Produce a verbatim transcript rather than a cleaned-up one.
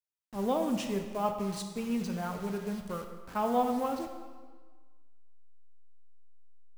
Alone she had fought these fiends and outwitted them for how long was it?